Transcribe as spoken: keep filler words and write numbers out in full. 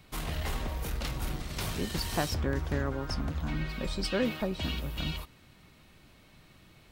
They just pester her terrible sometimes, but she's very patient with them.